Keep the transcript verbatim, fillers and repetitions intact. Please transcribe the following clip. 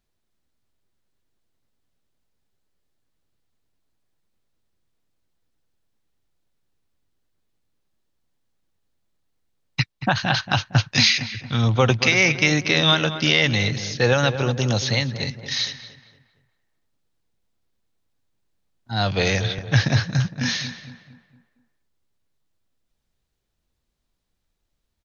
¿Por qué? ¿Qué, qué de malo tienes? Será una pregunta inocente. A ver.